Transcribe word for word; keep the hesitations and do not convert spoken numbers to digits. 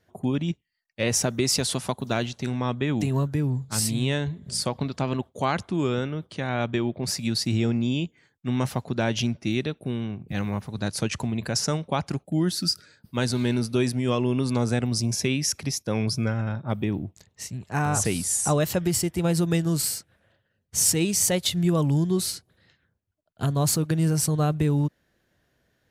Cure é saber se a sua faculdade tem uma A B U. Tem uma A B U, A sim. minha, só quando eu estava no quarto ano que a A B U conseguiu se reunir numa faculdade inteira, com era uma faculdade só de comunicação, quatro cursos, mais ou menos dois mil alunos, nós éramos em seis cristãos na A B U. Sim, a, seis. A U F A B C tem mais ou menos seis, sete mil alunos. A nossa organização da A B U